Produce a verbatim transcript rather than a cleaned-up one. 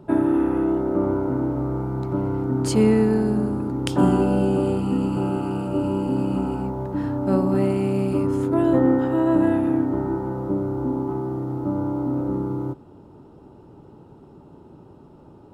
to keep away from harm.